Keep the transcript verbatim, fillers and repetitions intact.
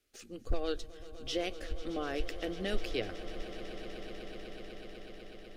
called Jack, Mike and Nokia.